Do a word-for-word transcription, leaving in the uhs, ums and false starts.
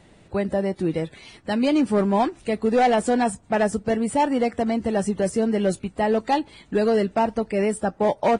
cuenta de Twitter. También informó que acudió a las zonas para supervisar directamente la situación del hospital local luego del parto que destapó otra